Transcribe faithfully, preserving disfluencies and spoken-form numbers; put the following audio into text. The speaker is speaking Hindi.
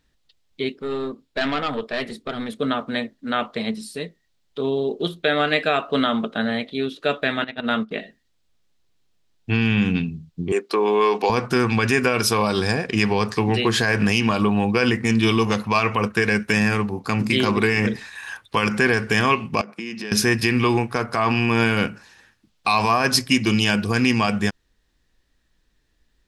एक पैमाना होता है जिस पर हम इसको नापने नापते हैं जिससे। तो उस पैमाने का आपको नाम बताना है कि उसका पैमाने का नाम क्या है। हम्म ये तो बहुत मजेदार सवाल है। ये बहुत लोगों को जी शायद नहीं मालूम होगा, लेकिन जो लोग अखबार पढ़ते रहते हैं और भूकंप की जी बिल्कुल खबरें बिल्कुल। पढ़ते रहते हैं, और बाकी जैसे जिन लोगों का काम अ, आवाज की दुनिया, ध्वनि माध्यम